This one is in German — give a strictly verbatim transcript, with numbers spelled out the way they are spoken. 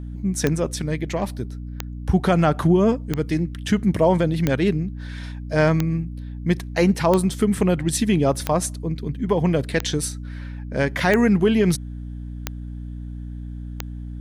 sensationell gedraftet. Puka Nacua, über den Typen brauchen wir nicht mehr reden, ähm, mit eintausendfünfhundert Receiving Yards fast und, und über hundert Catches. Äh, Kyren Williams